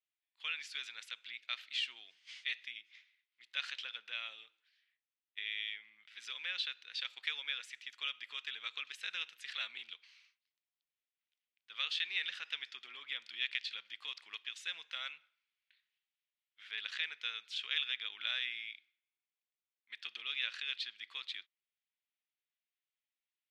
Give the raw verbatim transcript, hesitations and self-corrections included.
כל הניסוי הזה נעשה בלי אף אישור אתי, מתחת לרדאר, וזה אומר שהחוקר אומר, עשיתי את כל הבדיקות האלה והכל בסדר, אתה צריך להאמין לו. דבר שני, אין לך את המתודולוגיה המדויקת של הבדיקות, כי הוא לא פרסם אותן, ולכן אתה שואל, רגע, אולי מתודולוגיה אחרת של בדיקות שהיא